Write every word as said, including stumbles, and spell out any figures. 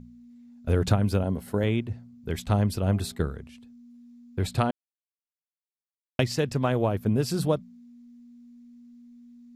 There are times that I'm afraid. There's times that I'm discouraged. There's times I said to my wife, and this is what